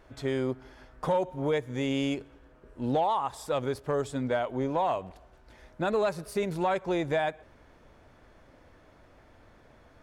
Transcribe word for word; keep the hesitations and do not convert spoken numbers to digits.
to cope with the loss of this person that we loved. Nonetheless, it seems likely that